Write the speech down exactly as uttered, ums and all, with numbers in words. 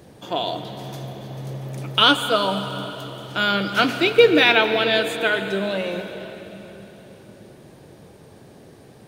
haul. Also, um, I'm thinking that I want to start doing